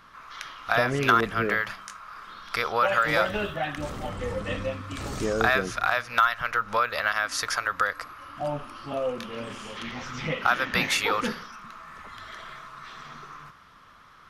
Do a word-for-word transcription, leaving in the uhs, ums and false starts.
I have nine hundred. Get wood, hurry up. I have I have nine hundred wood and I have six hundred brick. Oh, so good. I have a big shield.